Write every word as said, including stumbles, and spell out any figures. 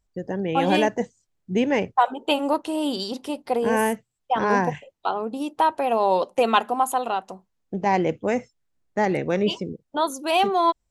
Yo también. Y ojalá Oye, te... Dime. ya me tengo que ir, ¿qué crees? Ah, Que ando un poco ah, ocupada ahorita, pero te marco más al rato. dale, pues. Dale, Sí, buenísimo. nos vemos.